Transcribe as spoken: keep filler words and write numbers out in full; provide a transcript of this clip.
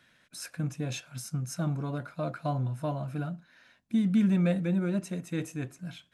sıkıntı yaşarsın, sen burada kal kalma falan filan. Bir bildiğin beni böyle te tehdit ettiler.